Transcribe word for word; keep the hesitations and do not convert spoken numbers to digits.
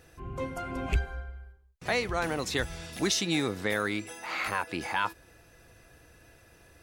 Hey, Ryan Reynolds here, wishing you a very happy half.